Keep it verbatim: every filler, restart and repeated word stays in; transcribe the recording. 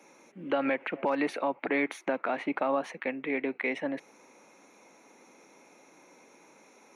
The Metropolis operates the Kashikawa Secondary Education System.